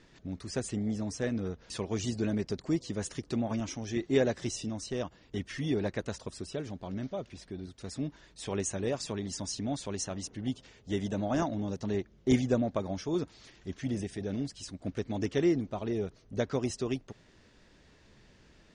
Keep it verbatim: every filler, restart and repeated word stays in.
Bon, tout ça, c'est une mise en scène sur le registre de la méthode Coué qui va strictement rien changer et à la crise financière et puis la catastrophe sociale, j'en parle même pas, puisque de toute façon, sur les salaires, sur les licenciements, sur les services publics, il n'y a évidemment rien. On n'en attendait évidemment pas grand-chose. Et puis les effets d'annonce qui sont complètement décalés. Nous parler d'accords historiques pour...